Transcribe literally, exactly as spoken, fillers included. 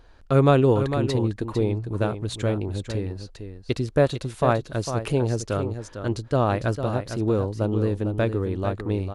"O my lord," continued the queen, without restraining her tears, "it is better to fight as the king has done, and to die as perhaps he will, than live in beggary like me.